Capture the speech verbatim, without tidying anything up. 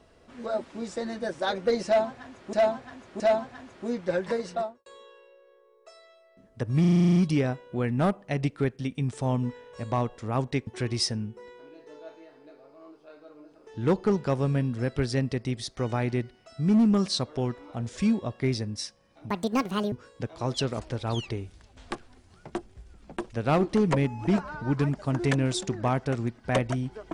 कोही चाहिँ त जाग्दैछ कोही ढल्दैछ. The media were not adequately informed about Rautek tradition. Local government representatives provided minimal support on few occasions, but did not value the culture of the Raute. The Raute made big wooden containers to barter with paddy